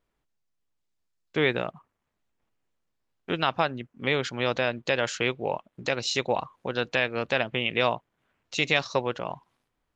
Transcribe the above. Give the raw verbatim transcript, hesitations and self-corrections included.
对的，就哪怕你没有什么要带，你带点水果，你带个西瓜，或者带个带两杯饮料，今天喝不着。